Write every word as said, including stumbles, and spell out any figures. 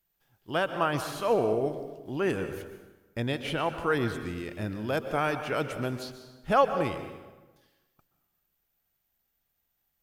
Let my soul live, and it shall praise thee, and let thy judgments help me.